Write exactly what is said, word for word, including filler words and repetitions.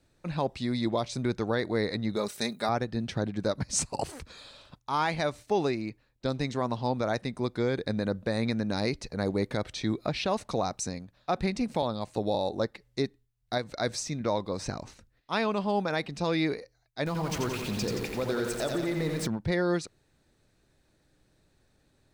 help you. You watch them do it the right way, and you go, thank God I didn't try to do that myself. I have fully done things around the home that I think look good, and then a bang in the night, and I wake up to a shelf collapsing, a painting falling off the wall. Like it, I've I've seen it all go south. I own a home, and I can tell you, I know how much work it can take, whether it's everyday maintenance and repairs